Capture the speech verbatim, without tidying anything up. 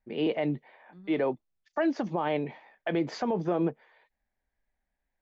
me. And, mm-hmm. you know, friends of mine, I mean, some of them